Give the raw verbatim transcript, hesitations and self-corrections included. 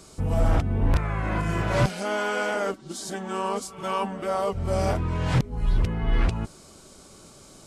Besing oss namn bär bär